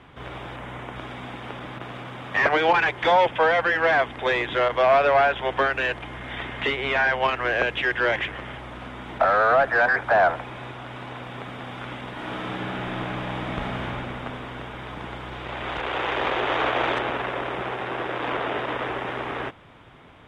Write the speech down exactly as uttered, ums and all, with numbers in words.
And we want to go for every rev, please, uh, otherwise we'll burn the T E I one at your direction. Uh, roger, understand.